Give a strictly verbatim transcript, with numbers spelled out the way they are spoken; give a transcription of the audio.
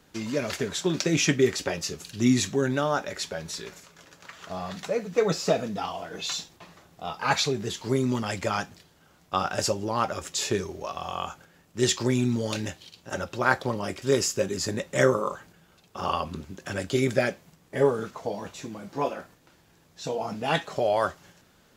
you know, if they're exclusive, they should be expensive. These were not expensive. Um, they, they were seven dollars. Uh, actually, this green one I got uh, as a lot of two. Uh, this green one and a black one like this that is an error. Um, and I gave that error car to my brother. So on that car,